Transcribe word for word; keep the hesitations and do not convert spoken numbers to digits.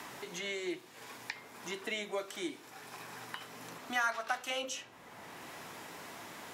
de, de trigo aqui. Minha água tá quente.